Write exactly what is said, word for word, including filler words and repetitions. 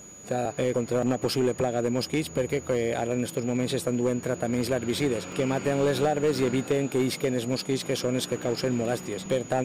eh, contra una possible plaga de mosquits, perquè eh, ara en aquests moments estan duent tractaments larvicides que maten les larves i eviten que isquen els mosquits que són els que causen molèsties. Per tant,